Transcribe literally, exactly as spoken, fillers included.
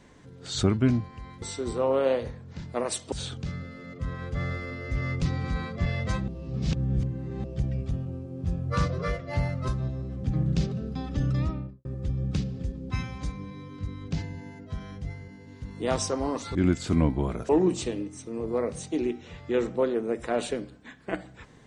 Srbin se zove Raspos. Ja sam ono što... Ili Crnogorac. Polućeni Crnogorac, ili još bolje da kažem